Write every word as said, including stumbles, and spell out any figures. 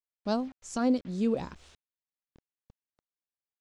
Well, sign it U F.